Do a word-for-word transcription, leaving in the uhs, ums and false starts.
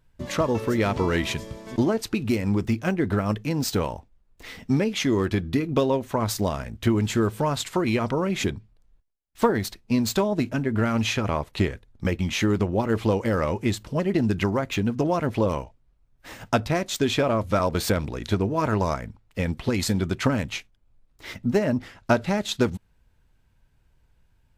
Trouble-free operation. Let's begin with the underground install. Make sure to dig below frost line to ensure frost-free operation. First, install the underground shutoff kit, making sure the water flow arrow is pointed in the direction of the water flow. Attach the shutoff valve assembly to the water line and place into the trench. Then, attach the